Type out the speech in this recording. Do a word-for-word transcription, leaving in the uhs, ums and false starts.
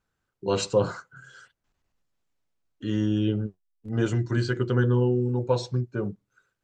Lá está. E mesmo por isso é que eu também não, não passo muito tempo.